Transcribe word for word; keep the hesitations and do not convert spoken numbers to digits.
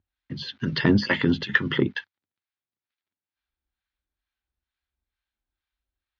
and ten seconds to complete.